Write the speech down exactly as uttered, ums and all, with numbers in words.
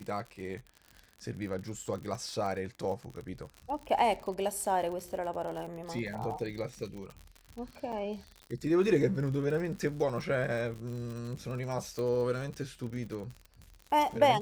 che serviva giusto a glassare il tofu, capito? Ok, ecco, glassare, questa era la parola che mi Sì, è una sorta mancava. di glassatura. Ok. E ti devo dire che è venuto veramente buono, cioè, mm, sono rimasto veramente stupito. Eh, beh, Veramente.